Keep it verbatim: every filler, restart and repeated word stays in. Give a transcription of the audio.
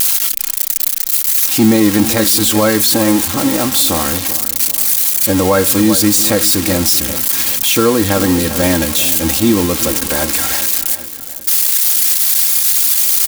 He may even text his wife saying, "Honey, I'm sorry." And the wife will use these texts against him, surely having the advantage, and he will look like the bad guy.